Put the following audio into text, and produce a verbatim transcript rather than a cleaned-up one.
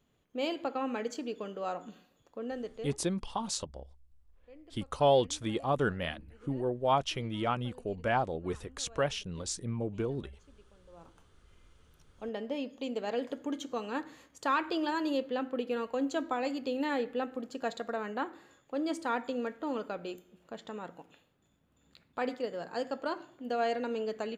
மேல் பக்கமாக மடித்து இப்படி கொண்டு வரோம். கொண்டு வந்துட்டு It's impossible. He called to the other men who were watching the unequal battle with expressionless immobility. கொண்டு வந்து இப்படி இந்த விரல்ட்டு பிடிச்சிக்கோங்க. ஸ்டார்டிங்கில் தான் நீங்கள் இப்படிலாம் பிடிக்கணும். கொஞ்சம் பழகிட்டிங்கன்னா இப்படிலாம் பிடிச்சி கஷ்டப்பட வேண்டாம். கொஞ்சம் ஸ்டார்டிங் மட்டும் உங்களுக்கு அப்படி கஷ்டமாக இருக்கும் படிக்கிறது வர. அதுக்கப்புறம் இந்த வயரை நம்ம இங்கே தள்ளி